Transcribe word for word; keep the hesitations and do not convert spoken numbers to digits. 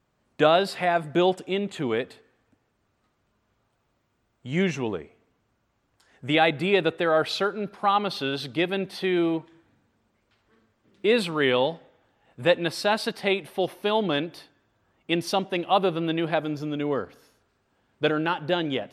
does have built into it, usually, the idea that there are certain promises given to Israel that necessitate fulfillment in something other than the new heavens and the new earth, that are not done yet.